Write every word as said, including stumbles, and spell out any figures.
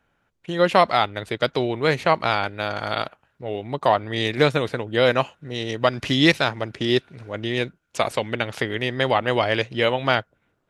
พี่ก็ชอบอ่านหนังสือการ์ตูนเว้ยชอบอ่านอ่าโอ้โหเมื่อก่อนมีเรื่องสนุกสนุกเยอะเนาะมีวันพีซอ่ะวันพีซวันนี้สะสมเป็นหนังสือนี่ไม่หวาดไม่ไหวเลยเยอะมาก